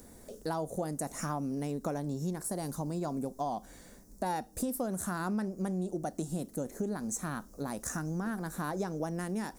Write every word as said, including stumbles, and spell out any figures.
เราควรจะทำในกรณีที่นักแสดงเขาไม่ยอมยกออกแต่พี่เฟิร์นคะมันมันมีอุบัติเหตุเกิดขึ้นหลังฉากหลายครั้งมากนะคะอย่างวันนั้นเนี่ย